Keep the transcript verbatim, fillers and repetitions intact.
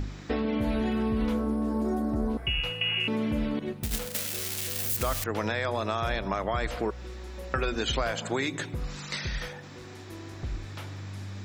Doctor Winnail and I and my wife were this last week.